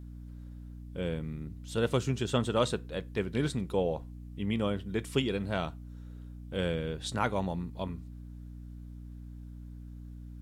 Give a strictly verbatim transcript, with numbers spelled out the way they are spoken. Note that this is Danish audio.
Øhm, så derfor synes jeg sådan set også, at, at David Nielsen går i mine øjne lidt fri af den her øh, snak om, om, om